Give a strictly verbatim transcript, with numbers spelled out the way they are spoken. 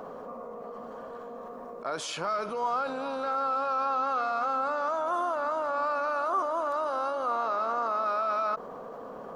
أشهد أن لا